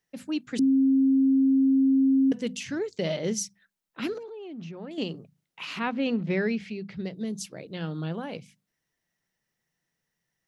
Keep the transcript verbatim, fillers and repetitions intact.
if we pres- but the truth is, I'm really enjoying having very few commitments right now in my life.